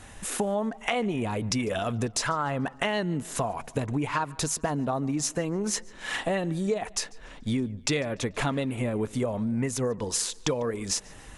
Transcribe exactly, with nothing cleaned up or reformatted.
form any idea of the time and thought that we have to spend on these things, and yet you dare to come in here with your miserable stories.